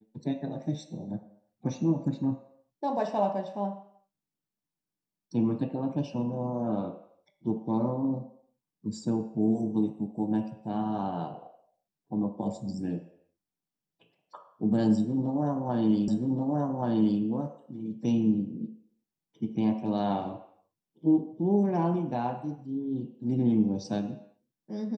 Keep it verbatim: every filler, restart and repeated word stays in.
Porque é aquela questão, né? Continua, continua. Não, pode falar, pode falar. Tem muito aquela questão da, do quão o seu público, como é que tá, como eu posso dizer. O Brasil não é uma língua, não é uma língua que tem, que tem aquela plu- pluralidade de, de línguas, sabe?